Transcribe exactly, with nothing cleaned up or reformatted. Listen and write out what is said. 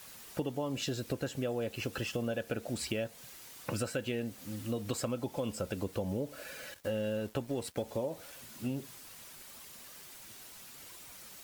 podobało mi się, że to też miało jakieś określone reperkusje. W zasadzie no, do samego końca tego tomu. To było spoko.